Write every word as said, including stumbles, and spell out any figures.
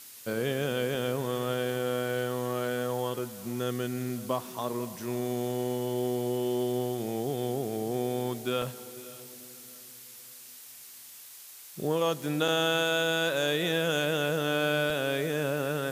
وردنا من بحر جوده وردنا